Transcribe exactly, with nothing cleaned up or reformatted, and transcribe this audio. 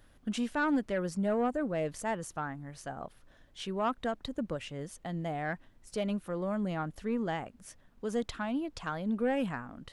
When she found that there was no other way of satisfying herself, she walked up to the bushes, and there, standing forlornly on three legs, was a tiny Italian greyhound.